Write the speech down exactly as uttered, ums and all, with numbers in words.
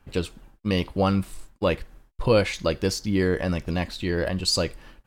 just make one like push like this year and like the next year and just like